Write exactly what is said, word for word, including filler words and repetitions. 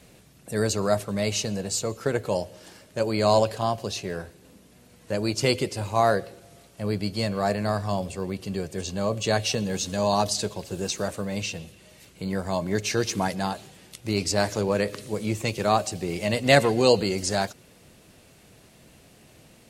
There is a reformation that is so critical that we all accomplish here, that we take it to heart and we begin right in our homes where we can do it. There's no objection, there's no obstacle to this reformation in your home. Your church might not be exactly what it what you think it ought to be, and it never will be exactly.